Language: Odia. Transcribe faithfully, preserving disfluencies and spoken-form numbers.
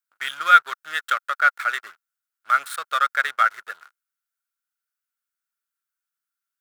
ବିଲୁଆ ଗୋଟିଏ ଚଟକା ଥାଳିରେ ମାଂସ ତରକାରୀ ବାଢ଼ିଦେଲା।